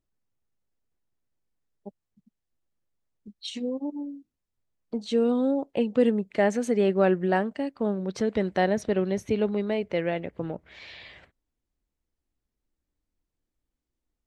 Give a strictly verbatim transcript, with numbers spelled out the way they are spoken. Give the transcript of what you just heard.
Yo, yo, en, pero en mi casa sería igual blanca, con muchas ventanas, pero un estilo muy mediterráneo, como